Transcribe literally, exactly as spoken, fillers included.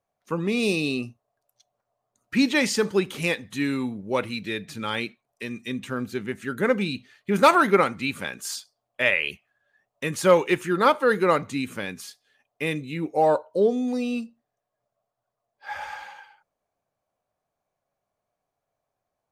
for me, P J simply can't do what he did tonight in, in terms of if you're going to be, he was not very good on defense, A. And so if you're not very good on defense and you are only,